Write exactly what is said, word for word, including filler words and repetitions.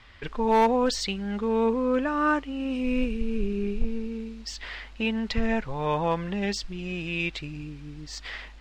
Ergo singularis inter omnes mitis